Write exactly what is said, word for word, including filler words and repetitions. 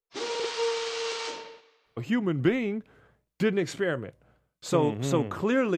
a human being did an experiment. So, mm-hmm. so clearly